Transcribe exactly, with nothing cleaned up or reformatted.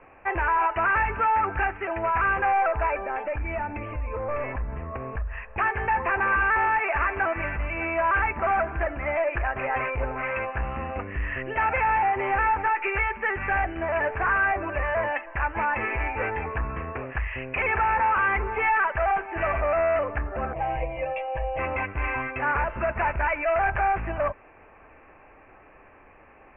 na bai zo kasin wano gaida da yi amishiriyo kanda tanai hanno mili ai kosane agyayo nabi ali azakit san sai mule kamai kibaro anje adoslo wadayo tabka tayo adoslo